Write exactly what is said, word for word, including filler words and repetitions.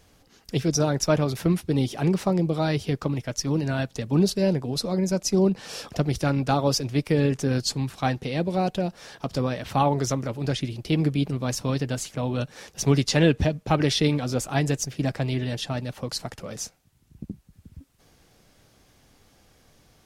Ich würde sagen, zweitausendfünf bin ich angefangen im Bereich Kommunikation innerhalb der Bundeswehr, eine große Organisation, und habe mich dann daraus entwickelt äh, zum freien P R-Berater, habe dabei Erfahrung gesammelt auf unterschiedlichen Themengebieten und weiß heute, dass ich glaube, das Multi-Channel-Publishing, also das Einsetzen vieler Kanäle, der entscheidende Erfolgsfaktor ist.